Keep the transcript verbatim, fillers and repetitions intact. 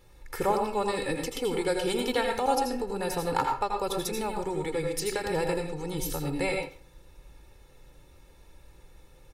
그런 거는 특히 우리가 개인 기량이 떨어지는 부분에서는 압박과 조직력으로 우리가 유지가 돼야 되는 부분이 있었는데